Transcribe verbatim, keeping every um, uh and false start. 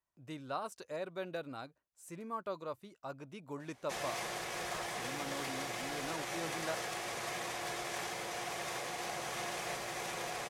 The last ಏರ್ಬೆಂಡರ್ನಾಗ್ ಸಿನಿಮಾಟೊಗ್ರಾಫಿ ಅಗ್ದಿ ಗೊಳ್ಳಿತ್ತಪಾ ಆ cinema ನೋಡಿ ಏನ ಉಪಯೋಗಿಲ್ಲ.